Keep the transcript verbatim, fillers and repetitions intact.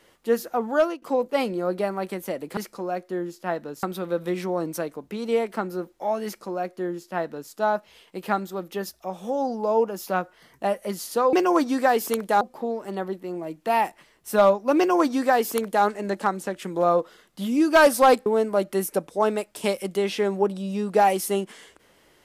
just a really cool thing. You know, again, like I said, it comes with collector's type of, comes with a visual encyclopedia, it comes with all this collector's type of stuff, it comes with just a whole load of stuff that is so, let me know what you guys think down, cool and everything like that. So, let me know what you guys think down in the comment section below. Do you guys like doing, like, this deployment kit edition? What do you guys think?